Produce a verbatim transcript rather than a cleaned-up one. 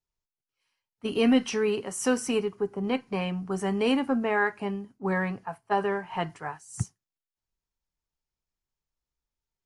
The imagery associated with the nickname was a Native American wearing a feather headdress.